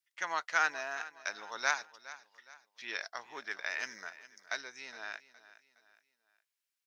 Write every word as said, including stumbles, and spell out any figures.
كما كان الغلاة في عهود الأئمة الذين